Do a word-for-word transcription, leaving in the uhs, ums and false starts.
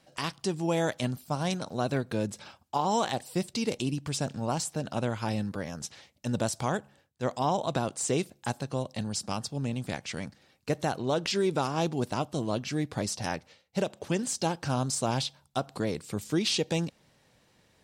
activewear, and fine leather goods, all at fifty to eighty percent less than other high-end brands. And the best part? They're all about safe, ethical, and responsible manufacturing. Get that luxury vibe without the luxury price tag. Hit up quince.com slash upgrade for free shipping.